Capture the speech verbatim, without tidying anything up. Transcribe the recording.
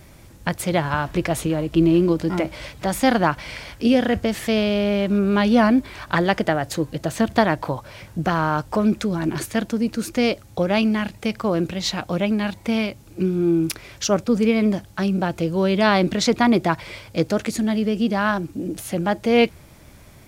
atzera aplikazioarekin egingo dute. Eta ah. zer da, I R P F mailan aldaketa batzuk, eta zertarako, ba, kontuan aztertu dituzte orain arteko enpresa, orain arte mm, sortu diren hainbat egoera enpresetan, eta etorkizunari begira zenbatek